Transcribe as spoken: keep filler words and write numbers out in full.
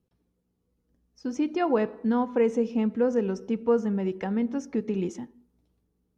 Su sitio web no ofrece ejemplos de los tipos de medicamentos que utilizan.